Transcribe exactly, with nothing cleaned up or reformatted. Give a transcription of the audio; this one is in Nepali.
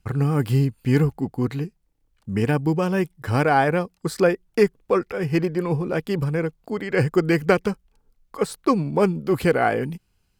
मर्नअघि मेरो कुकुरले मेरा बुबालाई घर आएर उसलाई एकपल्ट हेरिदिनुहोला कि भनेर कुरीरहेको देख्दा त कस्तो मन दुखेर आयो नि।